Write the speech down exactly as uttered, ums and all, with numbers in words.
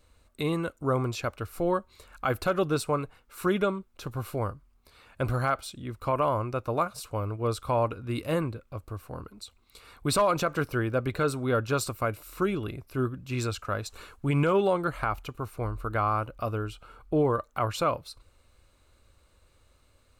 in Romans chapter four. I've titled this one, Freedom to Perform. And perhaps you've caught on that the last one was called The End of Performance. We saw in chapter three that because we are justified freely through Jesus Christ, we no longer have to perform for God, others, or ourselves.